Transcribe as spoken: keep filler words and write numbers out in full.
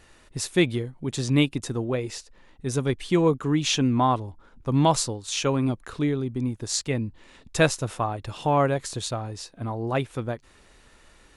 His figure, which is naked to the waist, is of a pure Grecian model. The muscles, showing up clearly beneath the skin, testify to hard exercise and a life of activity.